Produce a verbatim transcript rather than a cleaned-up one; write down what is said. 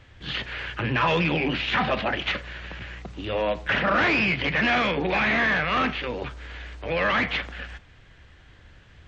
And now you'll suffer for it. You're crazy to know who I am, aren't you? All right.